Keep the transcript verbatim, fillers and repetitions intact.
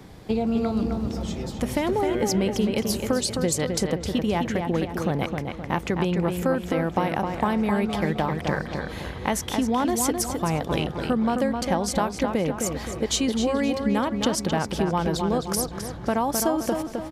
The family is making its first visit to the pediatric weight clinic after being referred there by a primary care doctor. As Kiwana sits quietly, her mother tells Doctor Biggs that she's worried not just about Kiwana's looks, but also the